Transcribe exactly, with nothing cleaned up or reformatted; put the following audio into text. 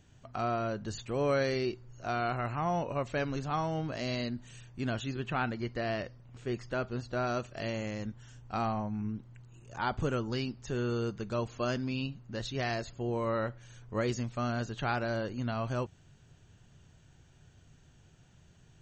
uh destroyed uh her home, her family's home, and you know she's been trying to get that fixed up and stuff. And um I put a link to the GoFundMe that she has for raising funds to try to you know help